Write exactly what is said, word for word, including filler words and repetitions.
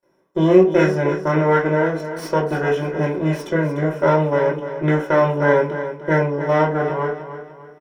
Ian is an unorganized subdivision in eastern Newfoundland, Newfoundland and Labrador.